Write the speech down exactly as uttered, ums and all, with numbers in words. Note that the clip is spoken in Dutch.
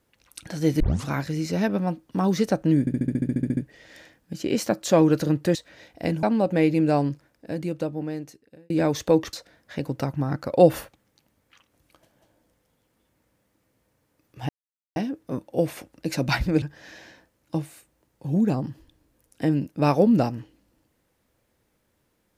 Dat dit de vraag is die ze hebben, want, maar hoe zit dat nu? Weet je, is dat zo dat er een tussen... En kan dat medium dan, uh, die op dat moment uh, jouw spooks geen contact maken? Of, hè, of, ik zou bijna willen, of hoe dan? En waarom dan?